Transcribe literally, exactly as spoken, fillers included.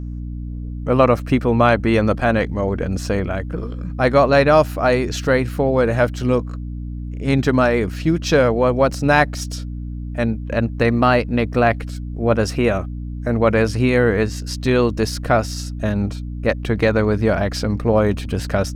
a lot of people might be in the panic mode and say like, I got laid off, I straightforward have to look into my future, what, what's next? And, and they might neglect what is here. And what is here is still discuss and get together with your ex-employee to discuss